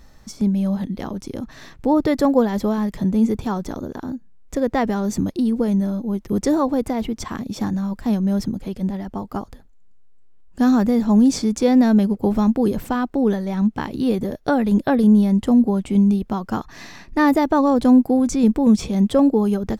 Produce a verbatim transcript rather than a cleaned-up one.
其实没有很了解哦。不过对中国来说，它肯定是跳脚的啦。这个代表了什么意味呢？我我之后会再去查一下，然后看有没有什么可以跟大家报告的。刚好在同一时间呢，美国国防部也发布了两百页的二零二零年中国军力报告。那在报告中估计，目前中国有大